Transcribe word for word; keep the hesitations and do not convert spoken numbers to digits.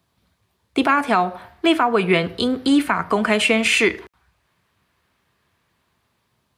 第八条，立法委员应依法公开宣示。